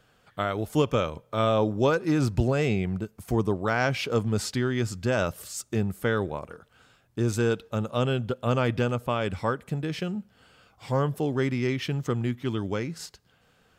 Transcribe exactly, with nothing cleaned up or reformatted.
All right, well, Flippo, uh, what is blamed for the rash of mysterious deaths in Fairwater? Is it an un- unidentified heart condition, harmful radiation from nuclear waste,